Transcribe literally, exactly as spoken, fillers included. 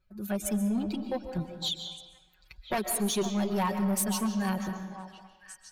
vai ser muito importante. Pode surgir um aliado nessa jornada.